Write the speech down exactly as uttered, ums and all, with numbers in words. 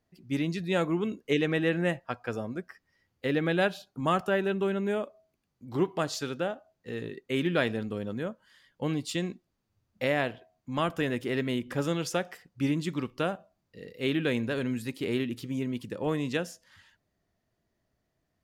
Birinci Dünya grubunun elemelerine hak kazandık. Elemeler Mart aylarında oynanıyor. Grup maçları da e, Eylül aylarında oynanıyor. Onun için eğer Mart ayındaki elemeyi kazanırsak birinci grupta e, Eylül ayında önümüzdeki Eylül iki bin yirmi ikide oynayacağız.